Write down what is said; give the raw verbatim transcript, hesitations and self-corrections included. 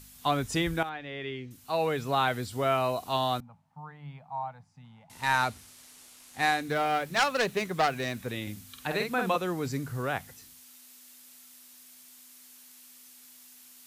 on the Team nine eighty, always live as well on the free Odyssey app. And uh, now that I think about it, Anthony, I, I think, think my mother was incorrect.